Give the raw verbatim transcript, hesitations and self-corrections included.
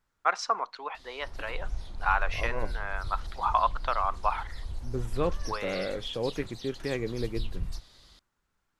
مرسى مطروح ديت رايقة اه علشان آه، مفتوحة أكتر على البحر. بالظبط، و فالشواطئ كتير فيها جميلة جدا.